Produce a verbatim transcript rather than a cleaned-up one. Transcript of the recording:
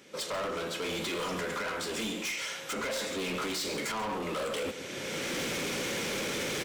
Experiments where you do one hundred grams of each, progressively increasing the carbon loading.